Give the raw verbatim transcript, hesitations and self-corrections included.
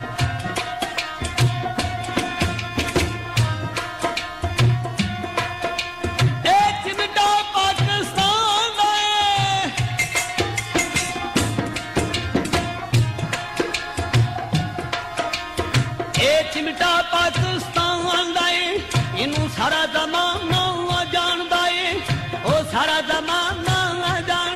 पाकिस्तान दा इनू सारा जमाना जानदा है, ओ सारा जमाना